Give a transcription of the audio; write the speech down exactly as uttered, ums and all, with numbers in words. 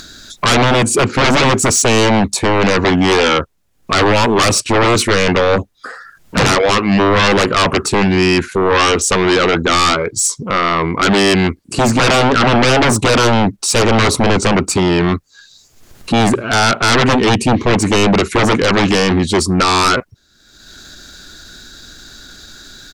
I mean, it's, it feels like it's the same tune every year. I want less Julius Randle, and I want more like opportunity for some of the other guys. Um, I mean, he's getting. I mean, Randle's getting second most minutes on the team. He's a- averaging eighteen points a game, but it feels like every game he's just not